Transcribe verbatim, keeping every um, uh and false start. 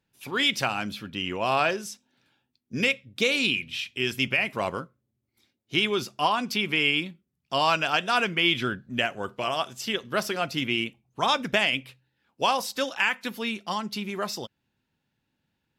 three times for D U Is. Nick Gage is the bank robber. He was on T V, on uh, not a major network, but on, wrestling on T V, robbed a bank while still actively on T V wrestling.